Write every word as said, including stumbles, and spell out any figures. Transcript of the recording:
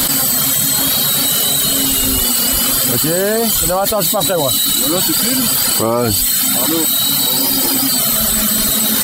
Ok, non, attends, je suis pas prêt moi. Voilà, tu filmes ? Ouais. Allô ?